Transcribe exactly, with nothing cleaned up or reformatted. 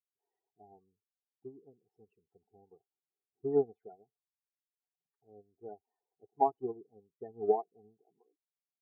um, do an ascension from Canberra here in Australia. And uh, it's Mike Gilly and Daniel White, and